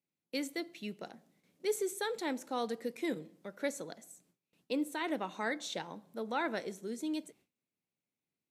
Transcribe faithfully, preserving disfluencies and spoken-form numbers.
is the pupa. This is sometimes called a cocoon or chrysalis. Inside of a hard shell, the larva is losing its